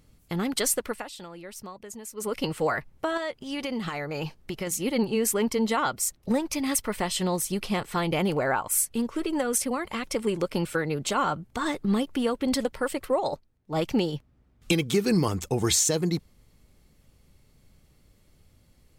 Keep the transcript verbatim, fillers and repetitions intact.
And I'm just the professional your small business was looking for. But you didn't hire me because you didn't use LinkedIn Jobs. LinkedIn has professionals you can't find anywhere else, including those who aren't actively looking for a new job, but might be open to the perfect role, like me. In a given month, over seventy